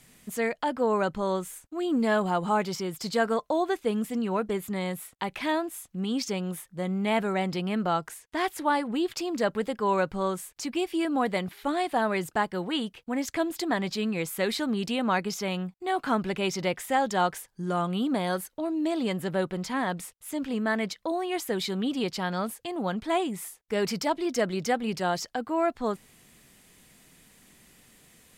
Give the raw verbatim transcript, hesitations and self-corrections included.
Sponsor Agorapulse. We know how hard it is to juggle all the things in your business. Accounts, meetings, the never-ending inbox. That's why we've teamed up with Agorapulse to give you more than five hours back a week when it comes to managing your social media marketing. No complicated Excel docs, long emails, or millions of open tabs. Simply manage all your social media channels in one place. Go to w w w dot agorapulse dot com